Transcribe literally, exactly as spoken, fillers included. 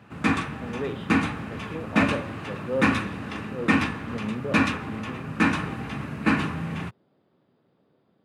in which the king ordered the girl to be killed in the middle of the evening.